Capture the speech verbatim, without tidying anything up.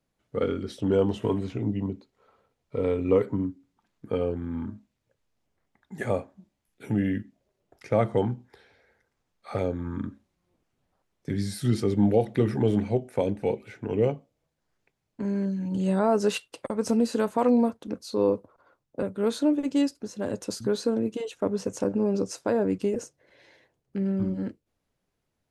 Weil desto mehr muss man sich irgendwie mit äh, Leuten ähm, ja, irgendwie klarkommen. Ähm, ja, wie siehst du das? Also man braucht, glaube ich, immer so einen Hauptverantwortlichen, oder? Mm, Ja, also ich habe jetzt noch nicht so die Erfahrung gemacht mit so äh, größeren W Gs, bis in einer etwas größeren W G. Ich war bis jetzt halt nur in so Zweier-W Gs. Hm. Mm,